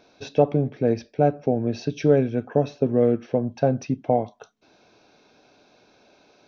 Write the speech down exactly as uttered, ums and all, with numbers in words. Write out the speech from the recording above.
The stopping place platform is situated across the road from Tanti Park.